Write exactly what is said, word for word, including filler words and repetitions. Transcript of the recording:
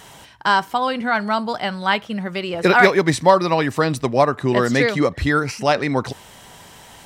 Uh, following her on Rumble and liking her videos. You'll, right. you'll be smarter than all your friends at the water cooler That's and make true. you appear slightly more... Cl-